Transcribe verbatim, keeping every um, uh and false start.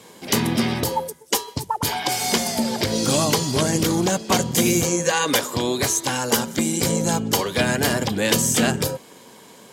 Como en una partida me jugué hasta la vida por ganarme esa